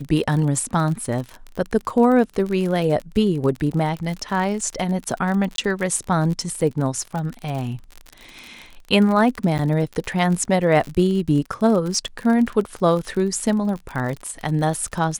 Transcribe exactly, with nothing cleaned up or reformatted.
be unresponsive, but the core of the relay at B would be magnetized and its armature respond to signals from A. In like manner, if the transmitter at B be closed, current would flow through similar parts and thus cause